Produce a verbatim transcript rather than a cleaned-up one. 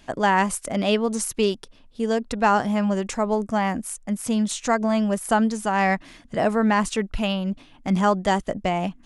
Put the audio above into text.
At last, and able to speak, he looked about him with a troubled glance, and seemed struggling with some desire that overmastered pain and held death at bay.